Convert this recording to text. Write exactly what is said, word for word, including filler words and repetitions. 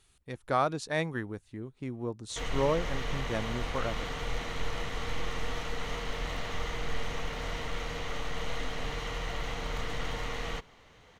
If God is angry with you, he will destroy and condemn you forever.